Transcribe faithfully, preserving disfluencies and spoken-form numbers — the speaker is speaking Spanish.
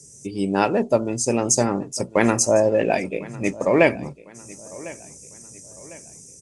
originales también se lanzan, se pueden lanzar desde el aire, ni problema.